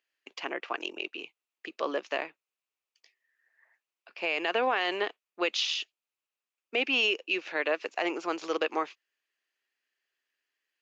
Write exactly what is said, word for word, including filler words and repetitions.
ten or twenty maybe people live there. Okay, another one, which maybe you've heard of. It's, I think this one's a little bit more